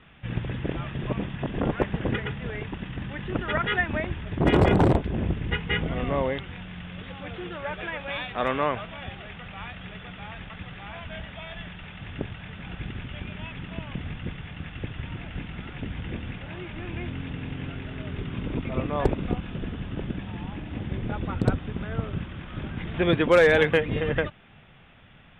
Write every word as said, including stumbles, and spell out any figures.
Which is the rock line, Wayne? I don't know, Wayne. Which is the rock line, Wayne? I don't know. I don't know. Se metió por allá.